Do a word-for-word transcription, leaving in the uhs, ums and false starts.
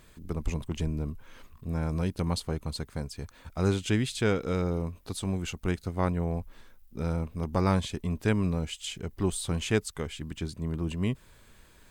na porządku dziennym, no i to ma swoje konsekwencje. Ale rzeczywiście to, co mówisz o projektowaniu na balansie intymność plus sąsiedzkość i bycie z innymi ludźmi,